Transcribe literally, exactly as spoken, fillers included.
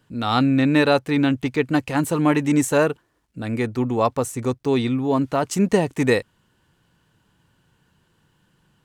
ನಾನ್ ನೆನ್ನೆ ರಾತ್ರಿ ನನ್ ಟಿಕೆಟ್ನ ಕ್ಯಾನ್ಸಲ್ ಮಾಡಿದೀನಿ ಸರ್. ನಂಗೆ ದುಡ್ಡ್ ವಾಪಸ್ ಸಿಗತ್ತೋ ಇಲ್ವೋ ಅಂತ ಚಿಂತೆ ಆಗ್ತಿದೆ.